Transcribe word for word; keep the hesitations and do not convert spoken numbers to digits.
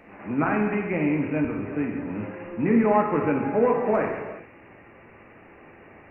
ninety games into the season, New York was in fourth place